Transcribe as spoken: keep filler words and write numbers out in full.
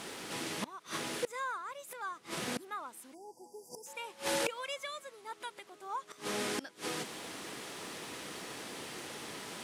あ、じゃあアリスは今はそれを克服して料理上手になったってこと？な